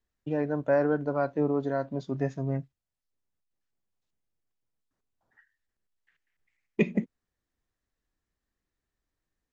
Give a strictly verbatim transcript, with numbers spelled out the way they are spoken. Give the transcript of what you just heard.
या एकदम पैर वैर दबाते हो रोज रात में सोते समय?